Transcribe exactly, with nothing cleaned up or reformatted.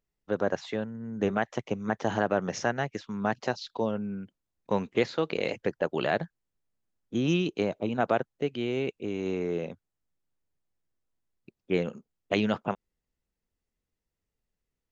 preparación de matchas que es matchas a la parmesana, que son matchas con, con queso, que es espectacular. Y eh, hay una parte que, eh, que hay unos